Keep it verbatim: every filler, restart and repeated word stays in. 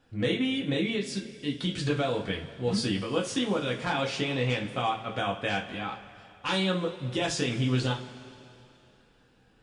Maybe, maybe it's it keeps developing. We'll see. But let's see what uh, Kyle Shanahan thought about that. Yeah, I am guessing he was not.